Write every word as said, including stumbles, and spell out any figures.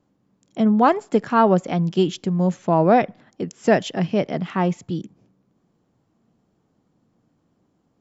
and once the car was engaged to move forward it surged ahead at high speed